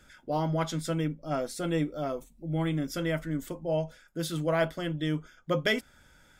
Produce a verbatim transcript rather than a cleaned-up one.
while I'm watching Sunday uh, Sunday uh, morning and Sunday afternoon football. This is what I plan to do. But basically,